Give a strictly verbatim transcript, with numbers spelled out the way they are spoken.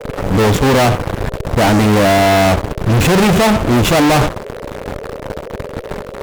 بصورة يعني مشرفة إن شاء الله.